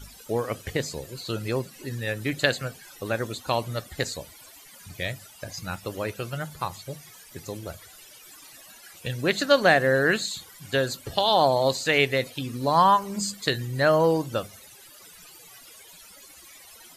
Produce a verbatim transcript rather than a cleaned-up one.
or epistle. So in the old, in the New Testament, a letter was called an epistle. Okay, that's not the wife of an apostle; it's a letter. In which of the letters does Paul say that he longs to know the